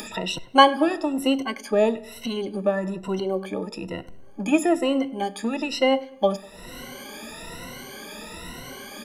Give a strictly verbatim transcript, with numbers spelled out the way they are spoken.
sprechen. Man hört und sieht aktuell viel über die Polynukleotide. Diese sind natürliche, aus